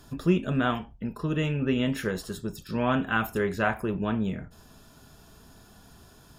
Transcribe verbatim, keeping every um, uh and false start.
Complete amount, including the interest, is withdrawn after exactly one year.